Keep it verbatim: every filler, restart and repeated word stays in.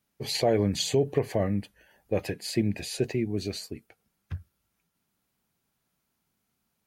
of silence so profound that it seemed the city was asleep.